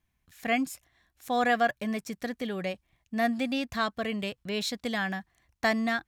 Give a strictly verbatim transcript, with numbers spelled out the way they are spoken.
friends Forever എന്ന ചിത്രത്തിലൂടെ നന്ദിനി ഥാപ്പറിന്റെ വേഷത്തിലാണ് തന്ന